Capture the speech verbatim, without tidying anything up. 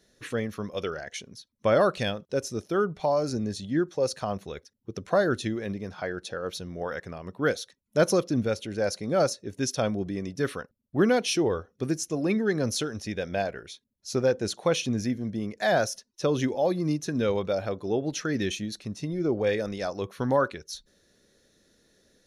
refrain from other actions. By our count, that's the third pause in this year-plus conflict, with the prior two ending in higher tariffs and more economic risk. That's left investors asking us if this time will be any different. We're not sure, but it's the lingering uncertainty that matters. So that this question is even being asked tells you all you need to know about how global trade issues continue to weigh on the outlook for markets.